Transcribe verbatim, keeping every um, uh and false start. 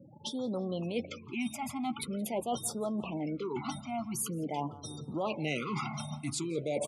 피농림 및 일 차 산업 종사자 지원 방안도 확대하고 있습니다. Right now, it's all about